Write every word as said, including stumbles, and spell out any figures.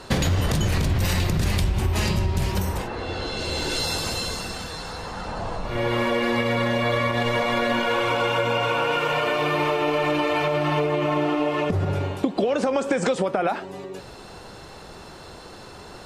तू कोण समजतेस ग स्वतःला?